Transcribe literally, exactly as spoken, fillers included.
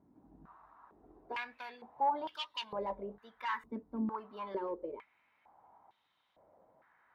Tanto el público como la crítica aceptó muy bien la ópera.